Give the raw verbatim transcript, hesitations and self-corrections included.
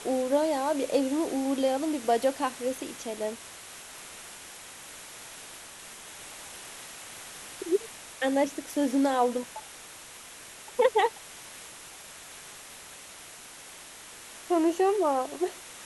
Uğra ya, bir Evrim'i uğurlayalım, bir baco kahvesi içelim. Anlaştık, sözünü aldım. Konuşamam.